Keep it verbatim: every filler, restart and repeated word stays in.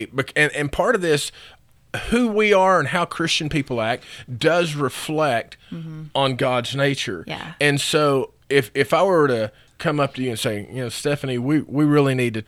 and, and part of this, who we are and how Christian people act does reflect mm-hmm. on God's nature. Yeah. And so if if I were to come up to you and say, you know, Stephanie, we, we really need to